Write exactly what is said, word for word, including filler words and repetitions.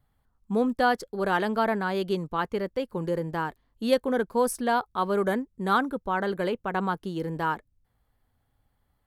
மும்தாஜ் ஒரு அலங்கார நாயகியின் பாத்திரத்தைக் கொண்டிருந்தார், இயக்குனர் கோஸ்லா அவருடன் நான்கு பாடல்களைப் படமாக்கியிருந்தார்.